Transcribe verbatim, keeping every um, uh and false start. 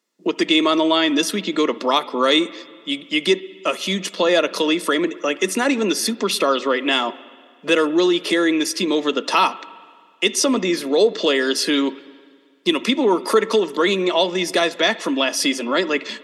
with the game on the line. This week you go to Brock Wright. You you get a huge play out of Khalif Raymond. Like, it's not even the superstars right now that are really carrying this team over the top. It's some of these role players who, you know, people were critical of bringing all of these guys back from last season, right? Like,